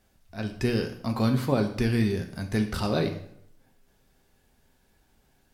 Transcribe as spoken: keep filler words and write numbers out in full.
Altérer, encore une fois, altérer un tel travail,